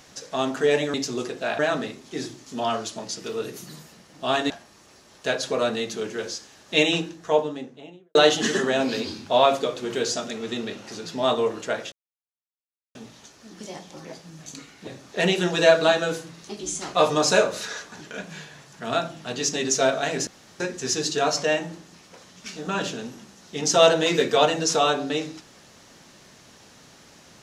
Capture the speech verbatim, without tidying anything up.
I'm creating a need to look at that around me is my responsibility. I need, that's what I need to address. Any problem in any relationship around me, I've got to address something within me because it's my law of attraction. Without blame. Yeah. And even without blame of, of myself. Right? I just need to say, hey, this is just an emotion inside of me that got inside of me